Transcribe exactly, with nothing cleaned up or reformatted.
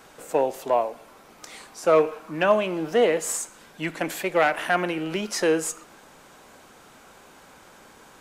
full flow. So knowing this, you can figure out how many liters